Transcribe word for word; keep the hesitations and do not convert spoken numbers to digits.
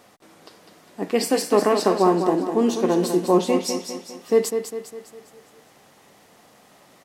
Aquestes torres aguanten uns grans dipòsits fets